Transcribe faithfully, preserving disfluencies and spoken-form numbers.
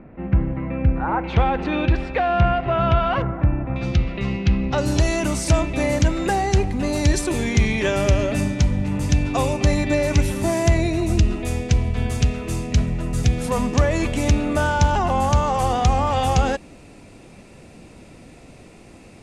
I try to discover a little something to make me sweeter. Oh baby, refrain from breaking my